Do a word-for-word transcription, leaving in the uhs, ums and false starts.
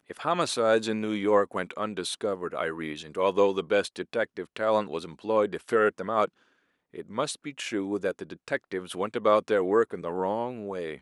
If homicides in New York went undiscovered, I reasoned, although the best detective talent was employed to ferret them out, it must be true that the detectives went about their work in the wrong way.